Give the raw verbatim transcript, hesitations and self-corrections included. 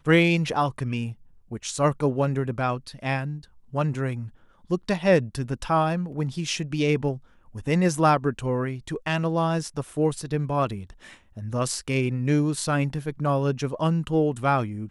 strange alchemy which Sarka wondered about and, wondering, looked ahead to the time when he should be able, within his laboratory, to analyze the force it embodied, and thus gain new scientific knowledge of untold value